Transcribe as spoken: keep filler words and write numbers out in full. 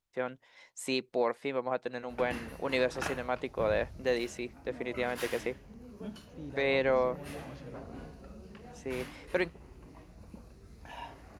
Sí, por fin vamos a tener un buen universo cinemático de, de D C, definitivamente que sí. Sí, la verdad que sí, Pero, muy emocionante. sí, pero